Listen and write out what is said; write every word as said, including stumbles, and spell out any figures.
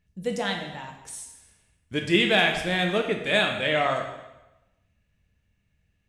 The Diamondbacks. The D-backs, man, look at them. They are